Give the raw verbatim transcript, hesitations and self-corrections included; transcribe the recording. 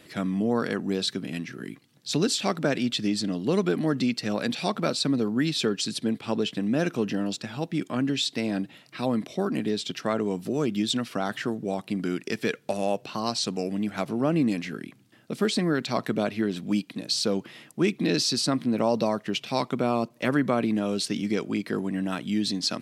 become more at risk of injury. So let's talk about each of these in a little bit more detail and talk about some of the research that's been published in medical journals to help you understand how important it is to try to avoid using a fracture walking boot if at all possible when you have a running injury. The first thing we're going to talk about here is weakness. So weakness is something that all doctors talk about. Everybody knows that you get weaker when you're not using something.